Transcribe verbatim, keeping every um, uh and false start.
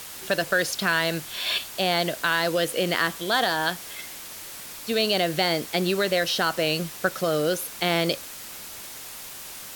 for the first time, and I was in Athleta doing an event, and you were there shopping for clothes, and